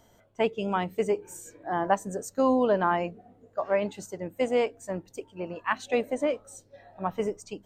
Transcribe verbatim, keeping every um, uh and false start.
taking my physics uh, lessons at school, and I got very interested in physics and particularly astrophysics. And my physics teacher